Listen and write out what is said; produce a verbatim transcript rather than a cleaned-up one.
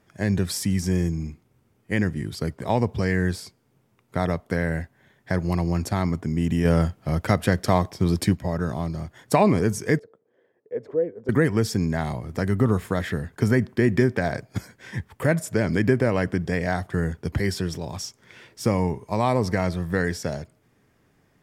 end of season interviews. Like all the players got up there, had one-on-one time with the media. Uh, Kupchak talked. It was a two-parter on. Uh, it's all. It's it's it's great. It's a great listen now. It's like a good refresher because they they did that. Credits to them. They did that like the day after the Pacers loss. So a lot of those guys were very sad.